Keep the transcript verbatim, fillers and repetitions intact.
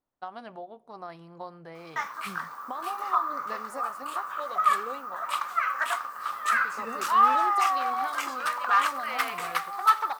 라면을 먹었구나인 건데 마늘라면 냄새가 생각보다 별로인 것 같아. 그래서 그 인공적인 향이 마늘라면 말고 토마토 먹